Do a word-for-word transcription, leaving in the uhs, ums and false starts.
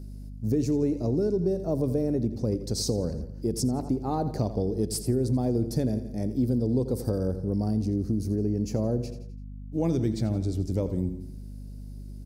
Visually, a little bit of a vanity plate to Soren. It's not The Odd Couple, it's Here's My Lieutenant, and even the look of her reminds you who's really in charge. One of the big challenges with developing